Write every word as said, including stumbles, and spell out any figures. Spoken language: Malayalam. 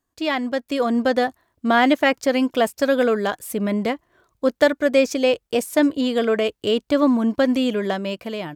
നൂറ്റിഅൻപത്തിഒൻപത് മാനുഫാക്ചറിംഗ് ക്ലസ്റ്ററുകളുള്ള സിമന്റ്, ഉത്തർപ്രദേശിലെ എസ്എംഇകളുടെ ഏറ്റവും മുൻപന്തിയിലുള്ള മേഖലയാണ്.